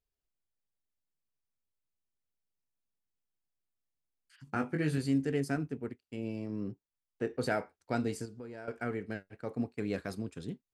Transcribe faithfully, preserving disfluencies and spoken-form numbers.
Ah, pero eso es interesante porque, mm, te- o sea, cuando dices voy a abrir mercado, como que viajas mucho, ¿sí?